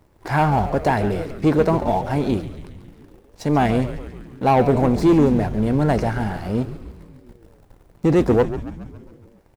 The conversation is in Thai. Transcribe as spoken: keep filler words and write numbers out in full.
ค่าหอก็จ่ายเลทพี่ก็ต้องออกให้อีกใช่ไหมเราเป็นคนขี้ลืมแบบนี้เมื่อไหร่จะหายนี่ได้เกิดว่า